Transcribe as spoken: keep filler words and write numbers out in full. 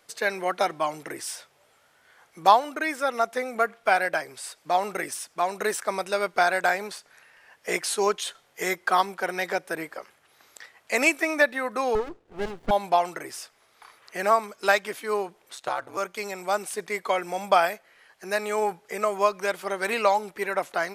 understand what are boundaries. Boundaries are nothing but paradigms. Boundaries. Boundaries का मतलब है paradigms, एक सोच, एक काम करने का तरीका. Anything that you do will form boundaries. You know, like if you start working in one city called Mumbai, and then you, you know, work there for a very long period of time,